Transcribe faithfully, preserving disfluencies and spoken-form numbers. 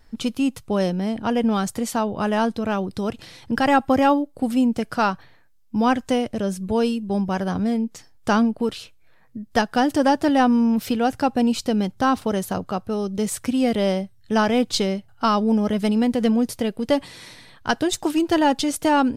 citit poeme ale noastre sau ale altor autori în care apăreau cuvinte ca moarte, război, bombardament, tancuri. Dacă altădată le-am fi luat ca pe niște metafore sau ca pe o descriere la rece a unor evenimente de mult trecute, atunci cuvintele acestea